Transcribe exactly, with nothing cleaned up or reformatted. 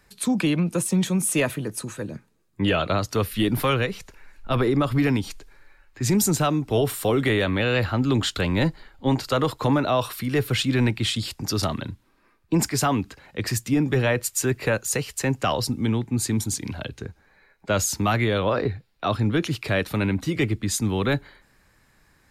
Zugeben, das sind schon sehr viele Zufälle. Ja, da hast du auf jeden Fall recht, aber eben auch wieder nicht. Die Simpsons haben pro Folge ja mehrere Handlungsstränge und dadurch kommen auch viele verschiedene Geschichten zusammen. Insgesamt existieren bereits ca. sechzehntausend Minuten Simpsons-Inhalte. Dass Margie Roy auch in Wirklichkeit von einem Tiger gebissen wurde,